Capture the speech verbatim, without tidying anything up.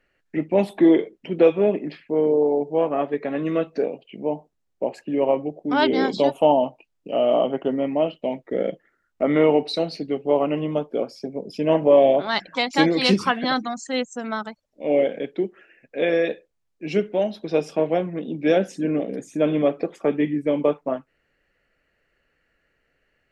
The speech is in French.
Je pense que tout d'abord, il faut voir avec un animateur, tu vois, parce qu'il y aura beaucoup Ouais, bien de sûr. d'enfants euh, avec le même âge. Donc, euh, la meilleure option, c'est de voir un animateur. Sinon, sinon, on va, Ouais, c'est quelqu'un nous qui les qui, fera bien danser et se marrer. ouais, et tout. Et je pense que ça sera vraiment idéal si le- si l'animateur sera déguisé en Batman.